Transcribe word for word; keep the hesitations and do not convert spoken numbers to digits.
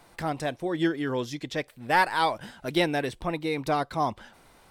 content for your ear holes. You can check that out. Again, that is punting game dot com.